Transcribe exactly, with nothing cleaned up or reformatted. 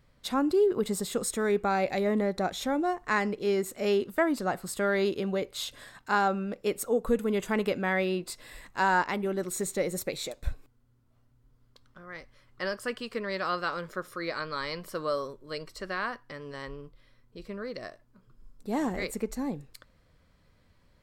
Chandi, which is a short story by Iona Dutt Sharma, and is a very delightful story in which um, it's awkward when you're trying to get married uh, and your little sister is a spaceship. All right. And it looks like you can read all of that one for free online, so we'll link to that, and then you can read it. Yeah, Great. It's a good time.